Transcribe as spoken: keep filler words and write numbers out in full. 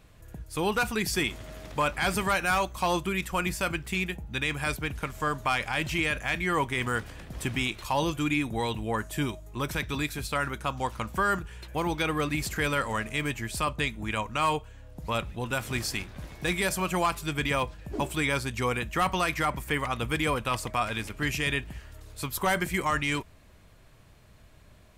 So we'll definitely see. But as of right now, Call of Duty twenty seventeen, the name has been confirmed by I G N and Eurogamer to be Call of Duty World War Two. Looks like the leaks are starting to become more confirmed. When we'll get a release trailer or an image or something, we don't know, but we'll definitely see. Thank you guys so much for watching the video. Hopefully you guys enjoyed it. Drop a like, drop a favorite on the video. It does help out. It is appreciated. Subscribe if you are new.